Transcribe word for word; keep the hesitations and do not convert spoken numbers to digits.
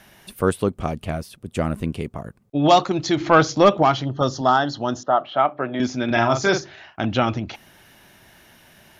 First Look podcast with Jonathan Capehart. Welcome to First Look, Washington Post Live's one-stop shop for news and analysis. I'm Jonathan Capehart.